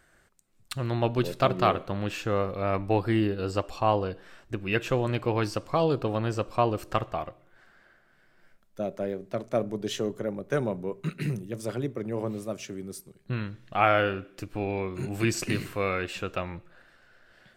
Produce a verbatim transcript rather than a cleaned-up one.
Ну, мабуть, в Тартар, тому що е, боги запхали... Типу, якщо вони когось запхали, то вони запхали в Тартар. Та, та, Тартар буде ще окрема тема, бо я взагалі про нього не знав, що він існує. Mm. А, типу, вислів, що там